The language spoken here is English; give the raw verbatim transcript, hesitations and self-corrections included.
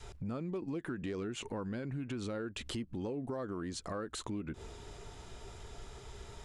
None but liquor dealers or men who desire to keep low groggeries are excluded.